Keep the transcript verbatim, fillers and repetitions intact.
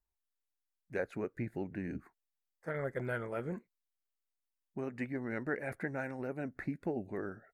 That's what people do. Kind of like a nine eleven? Well, do you remember after nine eleven, people were